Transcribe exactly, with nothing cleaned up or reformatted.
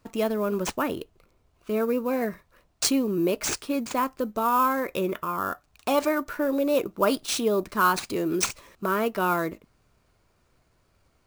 the other one was white. There we were, two mixed kids at the bar in our ever-permanent white shield costumes. My guard.